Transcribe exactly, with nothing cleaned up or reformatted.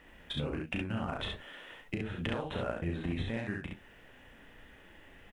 Noted, do not. If delta is the standard